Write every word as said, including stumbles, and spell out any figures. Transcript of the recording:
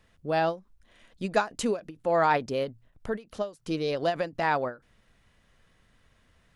Well, you got to it before I did, pretty close to the eleventh hour.